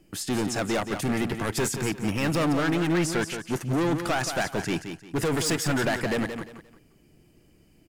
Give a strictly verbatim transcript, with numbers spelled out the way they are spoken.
Students have the opportunity to participate in hands-on learning and research with world-class faculty, with over six hundred academic